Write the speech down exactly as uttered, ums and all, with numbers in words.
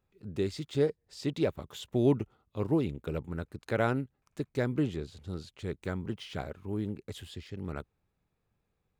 دیسی چھےٚ city of Oxford rowing club منعقد کران، تہٕ کیمبرجز ہٕنٛز چھےٚ کیمبرج شائر روئنگ ایسوسی ایشن منعقد۔